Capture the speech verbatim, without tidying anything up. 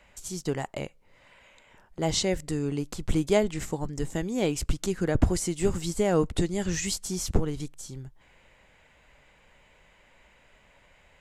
de la haie. La chef de l'équipe légale du Forum de famille a expliqué que la procédure visait à obtenir justice pour les victimes.